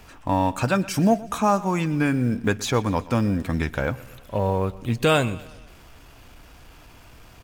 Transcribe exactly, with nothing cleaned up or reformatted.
어, 가장 주목하고 있는 매치업은 어떤 경기일까요? 어, 일단